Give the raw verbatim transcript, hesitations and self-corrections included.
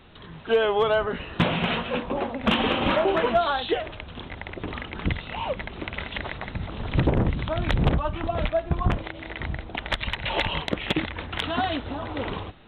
Yeah, whatever. Oh my god! Shit! Hurry! Bucket water! Bucket water! Guys, help me!